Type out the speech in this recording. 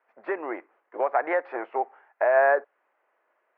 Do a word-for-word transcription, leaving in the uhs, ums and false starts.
January because adeɛ kyen so eh